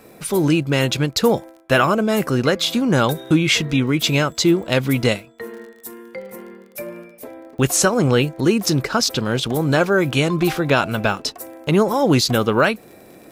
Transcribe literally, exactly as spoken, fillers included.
powerful lead management tool that automatically lets you know who you should be reaching out to every day. With Sellingly, leads and customers will never again be forgotten about, and you'll always know the right